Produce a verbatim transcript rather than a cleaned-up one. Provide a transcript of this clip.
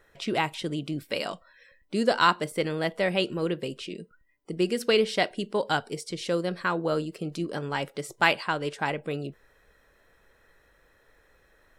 you actually do fail. Do the opposite and let their hate motivate you. The biggest way to shut people up is to show them how well you can do in life despite how they try to bring you.